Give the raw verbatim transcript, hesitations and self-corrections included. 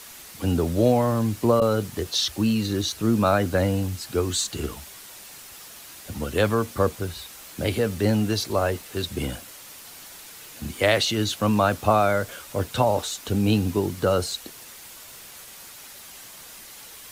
when the warm blood that squeezes through my veins goes still, and whatever purpose may have been this life has been, and the ashes from my pyre are tossed to mingle dust